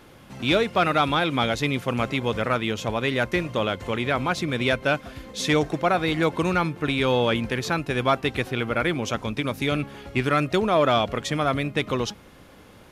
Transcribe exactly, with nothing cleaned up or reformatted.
Y hoy Panorama, el magazín informativo de Radio Sabadell, atento a la actualidad más inmediata, se ocupará de ello con un amplio e interesante debate que celebraremos a continuación y durante una hora aproximadamente con los